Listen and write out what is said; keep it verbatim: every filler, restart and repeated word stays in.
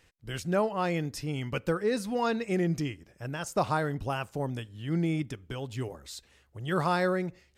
There's no I in team, but there is one in Indeed, and that's the hiring platform that you need to build yours. When you're hiring,